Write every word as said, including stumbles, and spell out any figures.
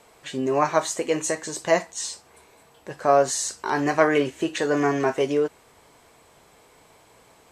actually know I have stick insects as pets, because I never really feature them in my videos.